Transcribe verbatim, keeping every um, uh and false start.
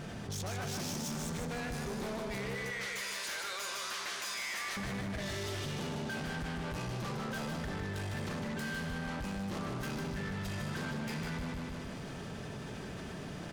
探し続けてるのに